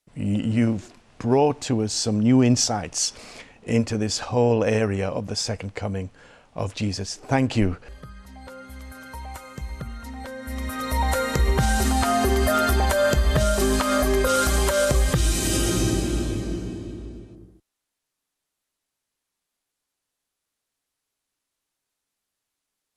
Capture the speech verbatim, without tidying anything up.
You've brought to us some new insights into this whole area of the second coming of Jesus. Thank you.